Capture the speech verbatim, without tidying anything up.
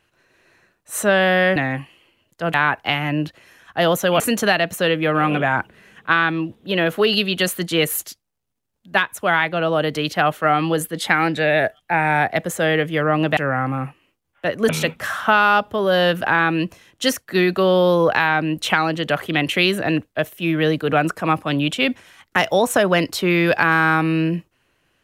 So, no, dodge out. And I also listened to that episode of You're Wrong About. Um, you know, if we give you just the gist, that's where I got a lot of detail from, was the Challenger uh, episode of You're Wrong About drama. But just a couple of, um, just Google um, Challenger documentaries and a few really good ones come up on YouTube. I also went to, um,